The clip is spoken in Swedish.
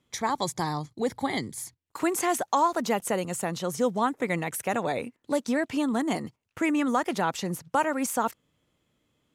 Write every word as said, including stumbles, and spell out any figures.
Travel style with Quince. Quince has all the jet-setting essentials you'll want for your next getaway, like European linen, premium luggage options, buttery soft...